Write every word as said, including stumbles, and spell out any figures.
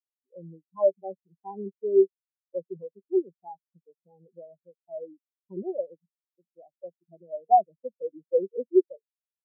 in the higher production sciences, where she holds a tenure track position where her pay primarily, well, especially primarily does, I should say these days, is research.